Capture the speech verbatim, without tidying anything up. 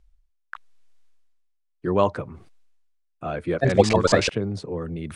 You're welcome. Uh, if you have any more questions or need